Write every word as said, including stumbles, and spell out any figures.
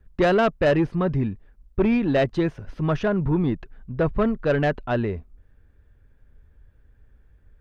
त्याला पॅरिसमधील प्री लॅचेस स्मशानभूमीत दफन करण्यात आले.